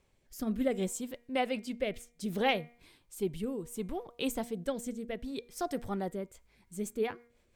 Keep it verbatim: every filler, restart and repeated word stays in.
Sans bulle agressive, mais avec du peps, du vrai. C'est bio, c'est bon et ça fait danser tes papilles sans te prendre la tête. Zestea ?